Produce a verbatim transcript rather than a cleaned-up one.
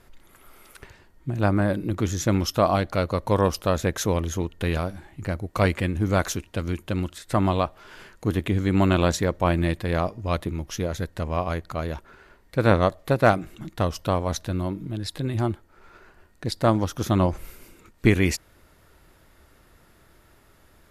Me elämme nykyisin semmoista aikaa, joka korostaa seksuaalisuutta ja ikään kuin kaiken hyväksyttävyyttä, mutta samalla kuitenkin hyvin monenlaisia paineita ja vaatimuksia asettavaa aikaa. Ja tätä, tätä taustaa vasten on mielestäni ihan, oikeastaan voisiko sanoa, piristä.